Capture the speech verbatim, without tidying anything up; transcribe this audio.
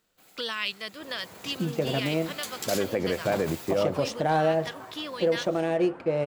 íntegrament, o seqüestrades, però se manari que